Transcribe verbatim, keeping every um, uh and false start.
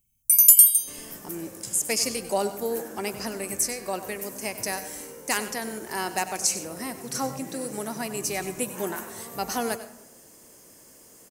Specially গল্প অনেক ভালো লেগেছে। গল্পের মধ্যে একটা টান টান ব্যাপার ছিল, হ্যাঁ, কোথাও কিন্তু মনে হয়নি যে আমি দেখবো না বা ভালো লাগে।